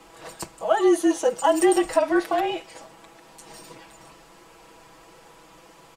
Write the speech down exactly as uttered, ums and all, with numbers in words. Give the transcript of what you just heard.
What is this, an under the cover fight?